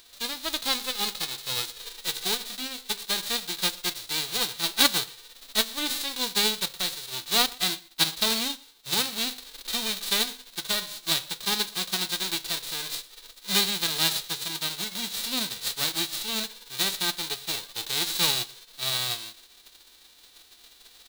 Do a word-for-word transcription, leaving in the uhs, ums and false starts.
even for the comic and comic stores, it's going to be expensive because it's day one. However, every single day the prices will drop, and I'm telling you, one week, two weeks in, the cards, like the comics and comics are going to be ten cents, maybe even less for some of them. We, we've seen this, right? We've seen this happen before, okay? So, um,